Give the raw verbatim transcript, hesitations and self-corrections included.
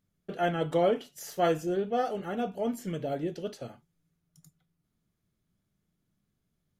Mit einer Gold-, zwei Silber- und einer Bronzemedaille Dritter.